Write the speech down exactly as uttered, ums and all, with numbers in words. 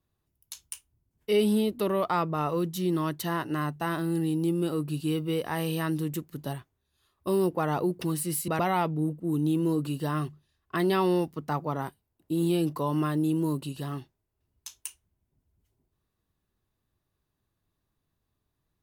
Ehi tụrụ agba ojii na ọcha na-ata nri n'ime ogige ebe ahịhịa ndụ jupụtara. O nwekwara ukwu osisi gbara agba ukwuu n'ime ogige ahụ. Anyanwụ pụtakwara ihe nke ọma n'ime ogige ahụ.